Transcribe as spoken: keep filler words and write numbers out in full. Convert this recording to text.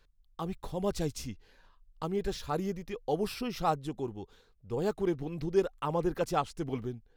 আমি ক্ষমা চাইছি। আমি এটা সারিয়ে দিতে অবশ্যই সাহায্য করব। দয়া করে বন্ধুদের আমাদের কাছে আসতে বলবেন।